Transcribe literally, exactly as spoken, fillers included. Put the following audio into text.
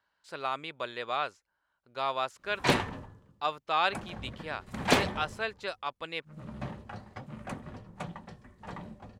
सलामी बल्लेबाज गावस्कर दे अवतार गी दिक्खेआ ते असल च अपने